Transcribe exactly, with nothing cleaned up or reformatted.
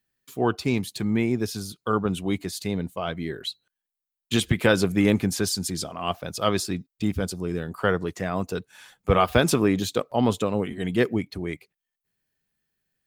four teams, to me, this is Urban's weakest team in five years, just because of the inconsistencies on offense. Obviously, defensively, they're incredibly talented, but offensively, you just almost don't know what you're going to get week to week.